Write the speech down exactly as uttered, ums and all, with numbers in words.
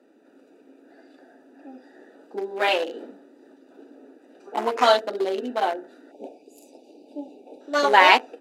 Gray. And what color is the ladybug? Black.